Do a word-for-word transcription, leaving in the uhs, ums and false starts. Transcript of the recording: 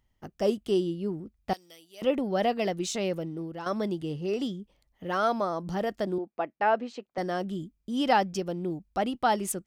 ಕೈಕೇಯಿಯು ತನ್ನ ಎರಡು ವರಗಳ ವಿಷಯವನ್ನು ರಾಮನಿಗೆ ಹೇಳಿ ರಾಮ ಭರತನು ಪಟ್ಟಾಭಿಷಿಕ್ತನಾಗಿ ಈ ರಾಜ್ಯವನ್ನು ಪರಿಪಾಲಿಸುತ್ತಾನೆಂದು